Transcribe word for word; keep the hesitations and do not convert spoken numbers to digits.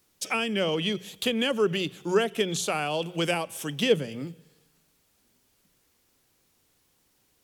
I know you can never be reconciled without forgiving.